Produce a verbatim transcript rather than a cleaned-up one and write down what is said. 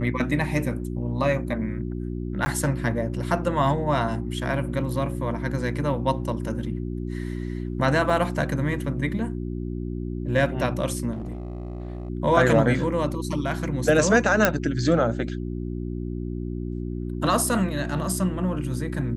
بيودينا حتت والله، وكان من احسن الحاجات لحد ما هو مش عارف جاله ظرف ولا حاجه زي كده وبطل تدريب. بعدها بقى رحت اكاديميه وادي دجله اللي هي مم. بتاعت ارسنال دي. هو ايوه كانوا عارف. بيقولوا هتوصل لاخر ده انا سمعت مستوى. عنها في التلفزيون على فكره. انا اصلا انا اصلا مانويل جوزيه كان